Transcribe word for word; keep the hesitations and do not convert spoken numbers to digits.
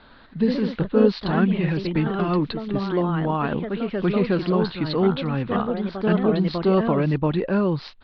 This is the first time he has been out this long while, for he has lost his old driver and wouldn't stir for anybody else.